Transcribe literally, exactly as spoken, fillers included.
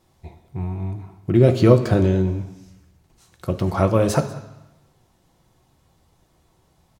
음, 우리가 기억하는 그 어떤 과거의 사,